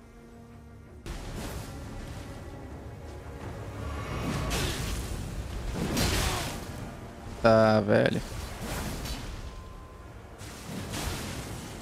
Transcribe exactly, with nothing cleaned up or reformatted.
Tá, velho.